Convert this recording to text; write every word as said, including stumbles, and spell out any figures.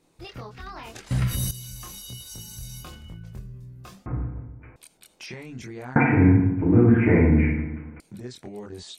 Nickel collar. Change reaction. Loose change. This board is